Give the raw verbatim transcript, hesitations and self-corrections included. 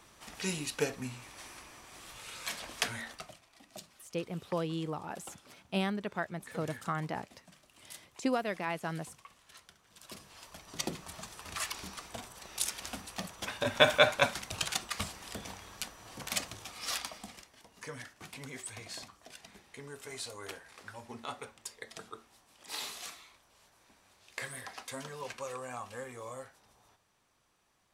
Please pet me. Come here. State employee laws and the department's Come code here. of conduct. Two other guys on this. Come here. Give me your face. Give me your face over here. No, not up there. Come here. Turn your little butt around. There you are.